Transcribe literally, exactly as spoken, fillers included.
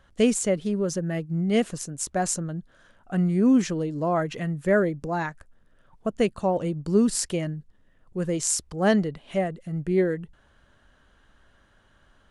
They said he was a magnificent specimen, unusually large and very black, what they call a blue skin, with a splendid head and beard.